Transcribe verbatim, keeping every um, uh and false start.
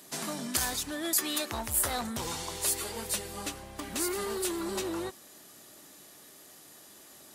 Je me suis renfermée.